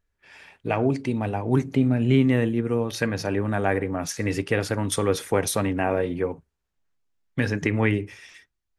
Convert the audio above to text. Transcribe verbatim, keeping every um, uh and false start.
La última, la última línea del libro se me salió una lágrima, sin ni siquiera hacer un solo esfuerzo ni nada, y yo me sentí muy,